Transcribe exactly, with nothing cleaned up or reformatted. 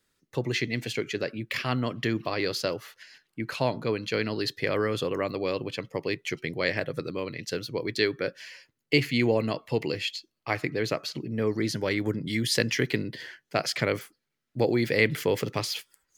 publishing infrastructure that you cannot do by yourself. You can't go and join all these P R Os all around the world, which I'm probably jumping way ahead of at the moment in terms of what we do. But if you are not published, I think there's absolutely no reason why you wouldn't use Centric. And that's kind of what we've aimed for for the past